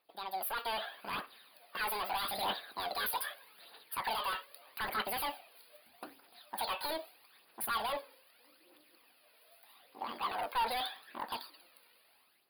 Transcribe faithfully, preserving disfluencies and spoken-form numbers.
damaging the selector, the housing of the ratchet here, and the gasket. So I'll put it at the twelve o'clock position. We'll take our pin, we'll slide it in. We'll go ahead and grab my little probe here, real quick.